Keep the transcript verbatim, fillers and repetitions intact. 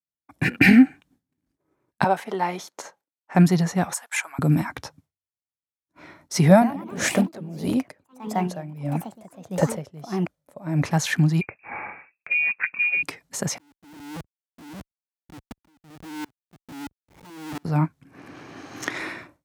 Aber vielleicht haben Sie das ja auch selbst schon mal gemerkt. Sie hören eine bestimmte Musik, sagen, sagen wir tatsächlich, tatsächlich vor allem, vor allem klassische Musik. Ist das ja so.